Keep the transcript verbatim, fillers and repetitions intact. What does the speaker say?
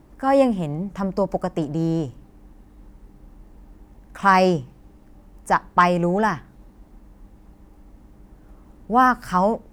ก็ยังเห็นทำตัวปกติดีใครจะไปรู้ล่ะว่าเขา